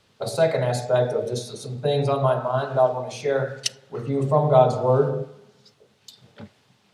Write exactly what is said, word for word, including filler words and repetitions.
a second aspect of just some things on my mind that I want to share with you from God's Word.